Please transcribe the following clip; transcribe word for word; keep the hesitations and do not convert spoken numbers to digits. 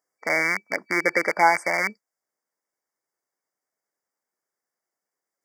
thing, like be the bigger person.